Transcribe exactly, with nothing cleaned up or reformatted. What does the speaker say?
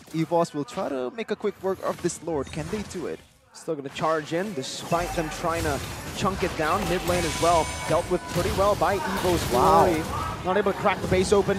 EVOS will try to make a quick work of this Lord. Can they do it? Still going to charge in, despite them trying to chunk it down. Mid lane as well, dealt with pretty well by Evo's Fury. Wow. Not able to crack the base open.